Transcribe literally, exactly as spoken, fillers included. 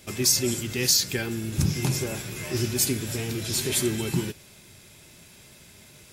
This sitting at your desk um, is, uh, is a distinct advantage, especially when working with